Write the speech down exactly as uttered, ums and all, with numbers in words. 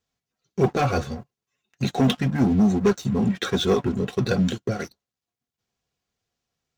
Auparavant, il contribue au nouveau bâtiment du Trésor de Notre-Dame de Paris.